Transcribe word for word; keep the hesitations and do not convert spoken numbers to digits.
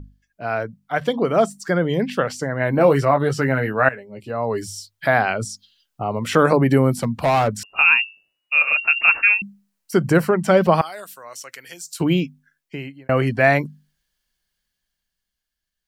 Uh, I think with us, it's going to be interesting. I mean, I know he's obviously going to be writing like he always has. Um, I'm sure he'll be doing some pods. It's a different type of hire for us. Like in his tweet, he, you know, he thanked